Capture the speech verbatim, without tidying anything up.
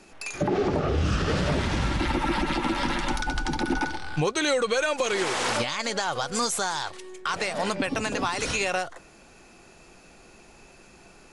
മുതലയോട് വരാൻ പറയൂ. ഞാനിതാ വന്നു സാർ. അതെ, ഒന്ന് പെട്ടെന്ന് എന്റെ വായിലേക്ക് കയറ.